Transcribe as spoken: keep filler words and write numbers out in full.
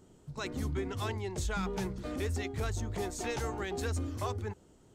Like you've been onion chopping. Is it cause you considering just up and